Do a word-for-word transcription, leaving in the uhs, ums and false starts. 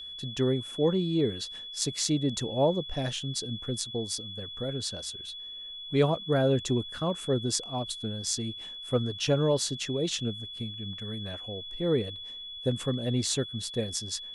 to during forty years succeeded to all the passions and principles of their predecessors. We ought rather to account for this obstinacy from the general situation of the kingdom during that whole period than from any circumstances